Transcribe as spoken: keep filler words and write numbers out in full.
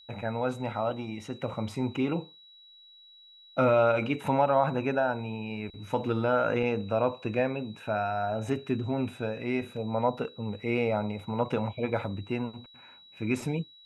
كان وزني حوالي ستة وخمسين كيلو. آه، جيت في مرة واحدة كده يعني بفضل الله ايه ضربت جامد فزدت دهون في ايه في مناطق ايه يعني في مناطق محرجة حبتين في جسمي.